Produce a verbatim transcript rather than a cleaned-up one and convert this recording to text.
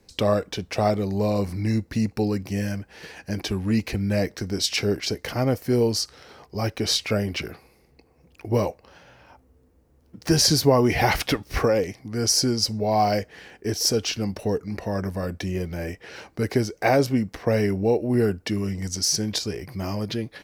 start to try to love new people again and to reconnect to this church that kind of feels like a stranger. Well, this is why we have to pray. This is why it's such an important part of our D N A, because as we pray, what we are doing is essentially acknowledging